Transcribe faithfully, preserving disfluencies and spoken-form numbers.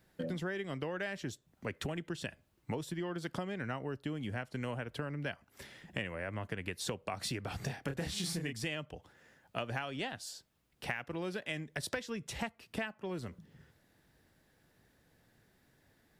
acceptance rating on DoorDash is like twenty percent. Most of the orders that come in are not worth doing. You have to know how to turn them down. Anyway, I'm not going to get soapboxy about that, but that's just an example of how, yes, capitalism, and especially tech capitalism,